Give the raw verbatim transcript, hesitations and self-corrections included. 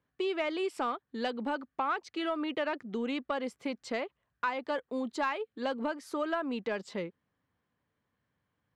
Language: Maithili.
हैप्पी वैलीसँ लगभग पाँच किलोमीटरक दूरी पर स्थित छै आ एकर ऊँचाई लगभग सोलह मीटर छै।